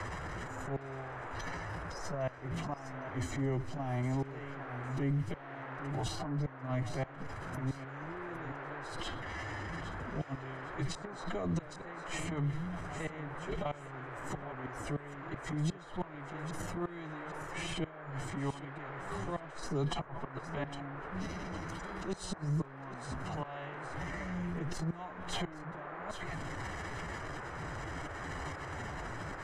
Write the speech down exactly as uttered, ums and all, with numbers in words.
Say if you're playing a big band or something like that, and you really just it's just got that extra edge over the forty-three. If you just want to get through the extra, if you want to get across the top of the band, this is the one to play. It's not too dark.